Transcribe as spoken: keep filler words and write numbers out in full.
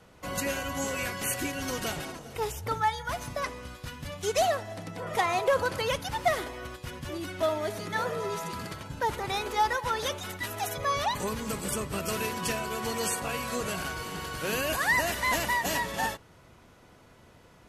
ジェルを焼きつけるのだ。かしこまりました。いでよ、火炎ロボット焼き豚。日本を火の海にし、バトレンジャーロボを焼き尽くしてしまえ。今度こそバトレンジャーロボの最後だ。